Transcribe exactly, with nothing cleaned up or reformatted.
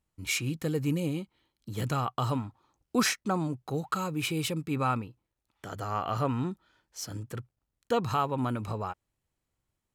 शीतलदिने यदा अहम् उष्णं कोकाविशेषं पिबामि तदा अहं सन्तृप्तभावम् अनुभवामि।